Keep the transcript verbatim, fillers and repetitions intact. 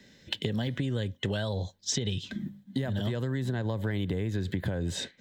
It might be like Dwell City. Yeah, but know? the other reason I love Rainy Days is because